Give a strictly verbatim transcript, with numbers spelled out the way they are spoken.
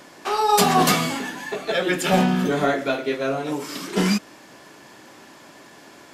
Oh. Every time. Your heart about to give out on you.